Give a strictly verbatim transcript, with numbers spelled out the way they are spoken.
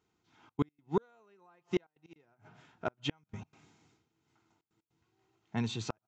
We really like the idea of jumping. And it's just like,